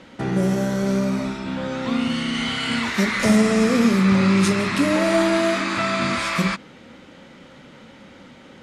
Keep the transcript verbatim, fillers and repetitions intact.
An angel again.